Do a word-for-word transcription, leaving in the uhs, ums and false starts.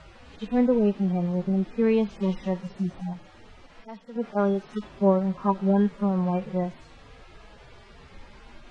She turned away from him with an imperious gesture of dismissal. Castrovic Elliott stood forward and caught one firm white wrist.